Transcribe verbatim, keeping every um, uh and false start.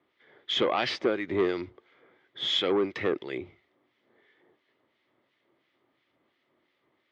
So I studied him so intently